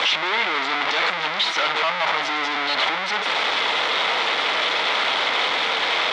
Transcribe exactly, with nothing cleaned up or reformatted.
Schläge, also mit der können sie nichts anfangen, auch wenn sie so nett rumsitzt.